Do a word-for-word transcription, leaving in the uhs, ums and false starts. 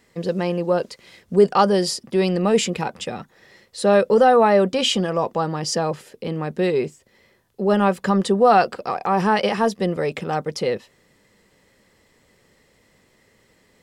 I've mainly worked with others doing the motion capture. So although I audition a lot by myself in my booth, when I've come to work, I, I ha- it has been very collaborative.